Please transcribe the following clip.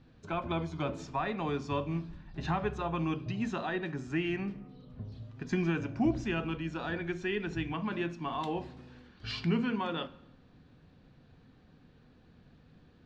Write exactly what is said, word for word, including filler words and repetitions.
Es gab, glaube ich, sogar zwei neue Sorten. Ich habe jetzt aber nur diese eine gesehen, beziehungsweise Pupsi hat nur diese eine gesehen, deswegen machen wir die jetzt mal auf, schnüffeln mal da.